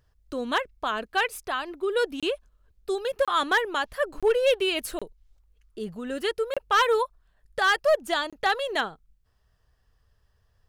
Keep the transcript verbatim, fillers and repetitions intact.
তোমার পার্কার স্টান্টগুলো দিয়ে তুমি তো আমার মাথা ঘুরিয়ে দিয়েছো! এগুলো যে তুমি পারো তা তো জানতামই না!